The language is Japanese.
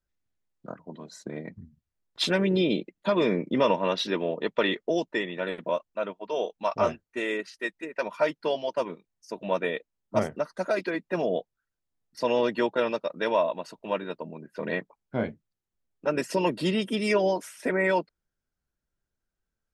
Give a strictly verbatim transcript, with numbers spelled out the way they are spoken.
なるほどですね。うん。ちなみに、多分今の話でも、やっぱり大手になればなるほど、まあ安はい。定してて、多分配当も多分そこまで、まあ、はい。なんか高いと言っても、その業界の中では、まあそこまでだと思うんですよね。はい。なんで、そのギリギリを攻めよう